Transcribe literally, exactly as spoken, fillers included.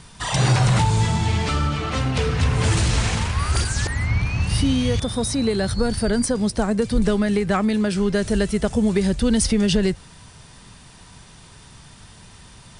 في تفاصيل الأخبار، فرنسا مستعدة دوما لدعم المجهودات التي تقوم بها تونس في مجال